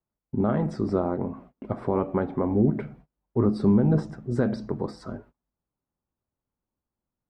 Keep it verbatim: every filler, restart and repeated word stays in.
Nein zu sagen erfordert manchmal Mut oder zumindest Selbstbewusstsein.